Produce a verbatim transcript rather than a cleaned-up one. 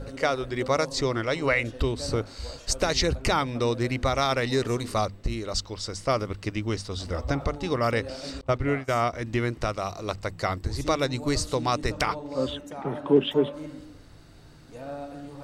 Il caso di riparazione, la Juventus sta cercando di riparare gli errori fatti la scorsa estate, perché di questo si tratta. In particolare la priorità è diventata l'attaccante. Si parla di questo Mateta.